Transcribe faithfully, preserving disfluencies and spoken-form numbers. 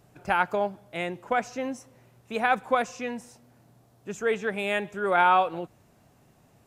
tackle. And questions, if you have questions, just raise your hand throughout and we'll